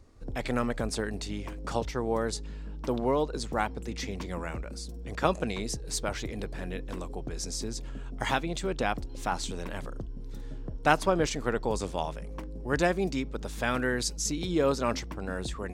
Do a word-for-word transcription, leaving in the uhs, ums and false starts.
Economic uncertainty, culture wars, the world is rapidly changing around us, and companies, especially independent and local businesses, are having to adapt faster than ever. That's why Mission Critical is evolving. We're diving deep with the founders, C E Os, and entrepreneurs who are